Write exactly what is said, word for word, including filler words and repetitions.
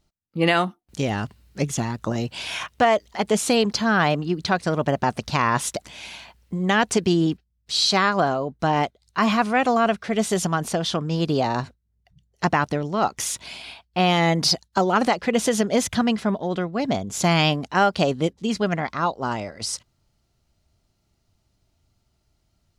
you know? Yeah, exactly. But at the same time, you talked a little bit about the cast. Not to be shallow, but I have read a lot of criticism on social media about their looks. And a lot of that criticism is coming from older women saying, okay, th- these women are outliers.